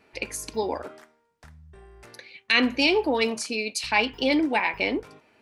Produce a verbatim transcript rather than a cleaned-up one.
Explorer. I'm then going to type in wagon,